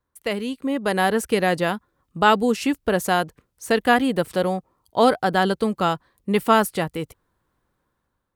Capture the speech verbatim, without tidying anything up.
اس تحریک میں بنارس کے راجا بابو شیو پرساد سرکاری دفتروں اور عدالتوں کا نفاذ چاہتے تھے۔